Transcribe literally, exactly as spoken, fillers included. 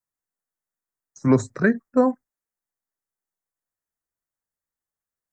Sullo stretto?